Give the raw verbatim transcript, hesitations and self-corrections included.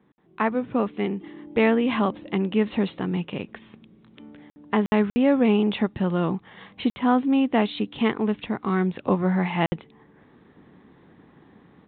Ibuprofen barely helps and gives her stomach aches. As I rearrange her pillow, she tells me that she can't lift her arms over her head.